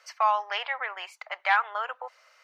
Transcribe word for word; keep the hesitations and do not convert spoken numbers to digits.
Fall later released a downloadable